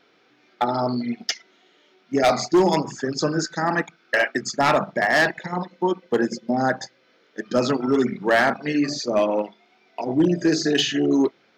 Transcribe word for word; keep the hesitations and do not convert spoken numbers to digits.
Um, yeah, I'm still on the fence on this comic. It's not a bad comic book, but it's not, it doesn't really grab me, so I'll read this issue.